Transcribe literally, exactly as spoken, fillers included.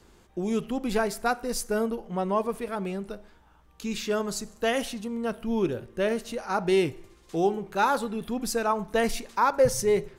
O YouTube já está testando uma nova ferramenta que chama-se teste de miniatura, teste A B. Ou no caso do YouTube será um teste A B C,